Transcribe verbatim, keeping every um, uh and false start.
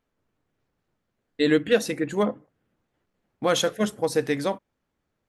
Et le pire, c'est que tu vois, moi, à chaque fois, je prends cet exemple.